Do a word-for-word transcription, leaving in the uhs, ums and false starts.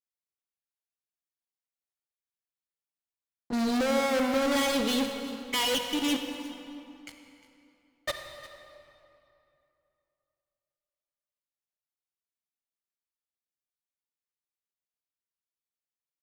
No, no la he visto. La he querido-